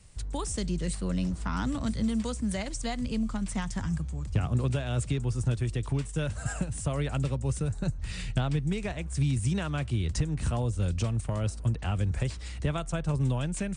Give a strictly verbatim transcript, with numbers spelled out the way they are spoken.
Busse, die durch Solingen fahren, und in den Bussen selbst werden eben Konzerte angeboten. Ja, und unser R S G-Bus ist natürlich der coolste. Sorry, andere Busse. Ja, mit Mega-Acts wie Sina Magé, Tim Krause, John Forrest und Erwin Pech. Der war zwanzig neunzehn